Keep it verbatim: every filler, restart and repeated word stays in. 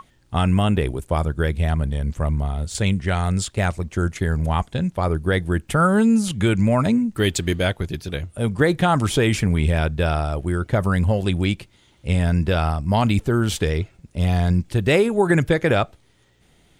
on Monday with Father Greg Hammond in from uh, Saint John's Catholic Church here in Wahpeton. Father Greg returns. Good morning. Great to be back with you today. A great conversation we had. Uh, we were covering Holy Week and uh, Maundy Thursday, and today we're going to pick it up